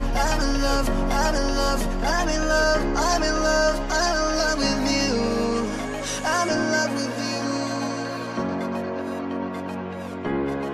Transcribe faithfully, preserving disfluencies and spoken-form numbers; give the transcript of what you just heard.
I'm in love, I'm in love, I'm in love, I'm in love, I'm in love with you. I'm in love with you.